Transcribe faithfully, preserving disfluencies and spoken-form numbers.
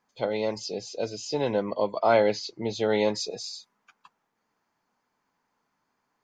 cariensis as a synonym of Iris missouriensis.